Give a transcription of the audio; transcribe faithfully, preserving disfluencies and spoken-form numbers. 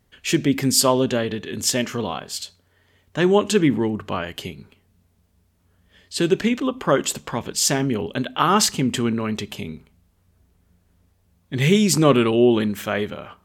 should be consolidated and centralized. They want to be ruled by a king. So the people approach the prophet Samuel and ask him to anoint a king. And he's not at all in favour